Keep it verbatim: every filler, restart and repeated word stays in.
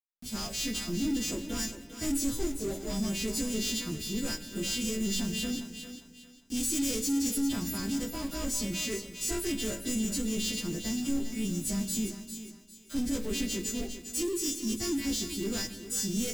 市场面的手段，但其后果往往是就业市场疲软和失业率上升。一系列经济增长乏力的报告显示，消费者对于就业市场的担忧日益加剧。亨特博士指出，经济一旦开始疲软，企业